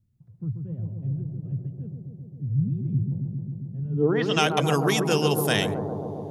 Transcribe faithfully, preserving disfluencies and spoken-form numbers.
for sale. And this is, I think this is meaningful. And the reason I, I'm going to read the little thing